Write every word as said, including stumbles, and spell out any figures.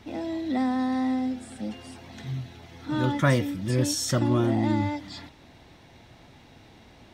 We'll try if there's someone